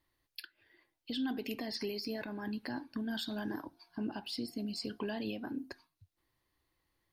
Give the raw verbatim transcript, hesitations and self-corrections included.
És una petita església romànica d'una sola nau, amb absis semicircular i llevant.